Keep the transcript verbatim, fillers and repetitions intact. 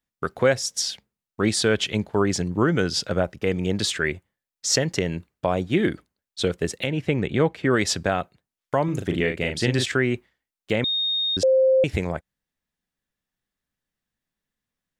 requests, research, inquiries, and rumors about the gaming industry sent in by you. So if there's anything that you're curious about from the video games industry, game anything like